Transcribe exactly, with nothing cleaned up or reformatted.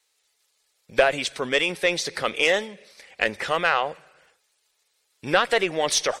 That he's permitting things to come in and come out. Not that he wants to